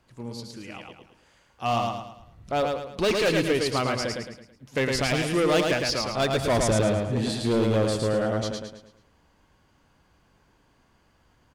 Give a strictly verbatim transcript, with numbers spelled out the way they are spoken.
if we listen to the album. Uh, uh, Blake Got New Face is my, my second favorite song. I just really like that song. I like the falsetto. It just really goes for it.